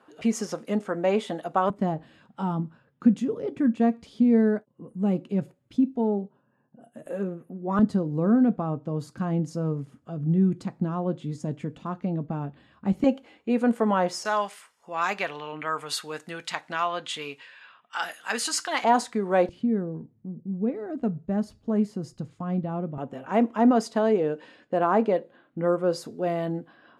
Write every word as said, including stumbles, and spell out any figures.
pieces of information about that. Um, could you interject here, like if people uh, want to learn about those kinds of, of new technologies that you're talking about? I think even for myself, who I get a little nervous with new technology, uh, I was just going to ask you right here, where are the best places to find out about that? I, I must tell you that I get nervous when